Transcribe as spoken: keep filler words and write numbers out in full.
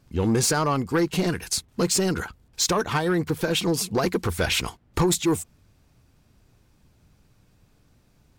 You'll miss out on great candidates like Sandra. Start hiring professionals like a professional. Post your